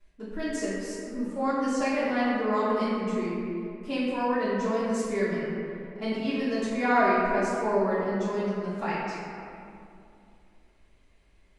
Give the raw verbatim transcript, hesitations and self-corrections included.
The princeps, who formed the second line of the Roman infantry, came forward and joined the spearmen, and even the triarii pressed forward and joined in the fight.